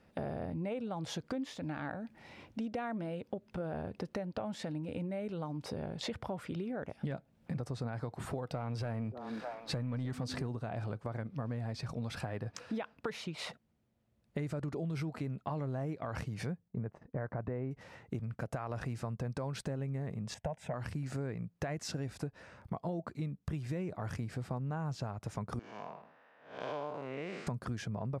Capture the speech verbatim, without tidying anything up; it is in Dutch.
uh, Nederlandse kunstenaar die daarmee op uh, de tentoonstellingen in Nederland uh, zich profileerde. Ja. En dat was dan eigenlijk ook voortaan zijn, zijn manier van schilderen eigenlijk, waar, waarmee hij zich onderscheidde. Ja, precies. Eva doet onderzoek in allerlei archieven. In het R K D, in catalogie van tentoonstellingen, in stadsarchieven, in tijdschriften, maar ook in privéarchieven van nazaten van, Cru- van Kruseman.